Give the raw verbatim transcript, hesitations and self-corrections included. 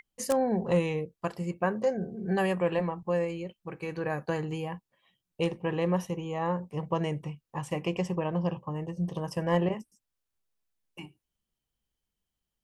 Es un eh, participante, no había problema, puede ir porque dura todo el día. El problema sería un ponente, o sea que hay que asegurarnos de los ponentes internacionales. Sí.